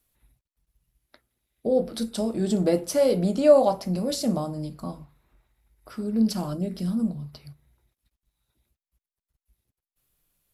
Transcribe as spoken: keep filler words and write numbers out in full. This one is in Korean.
오, 좋죠. 요즘 매체, 미디어 같은 게 훨씬 많으니까 글은 잘 안 읽긴 하는 것 같아요.